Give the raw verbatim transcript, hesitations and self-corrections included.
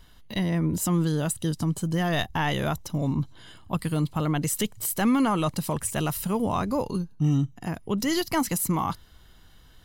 eh, som vi har skrivit om tidigare är ju att hon åker runt på alla de här distriktsstämmorna och låter folk ställa frågor. Mm. Eh, och det är ju ett ganska smart